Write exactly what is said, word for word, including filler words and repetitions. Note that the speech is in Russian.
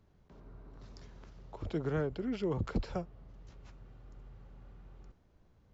кот играет рыжего кота